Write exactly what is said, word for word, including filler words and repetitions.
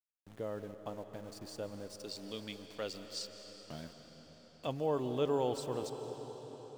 Midgard in Final Fantasy seven, it's this looming presence. Right. A more literal sort of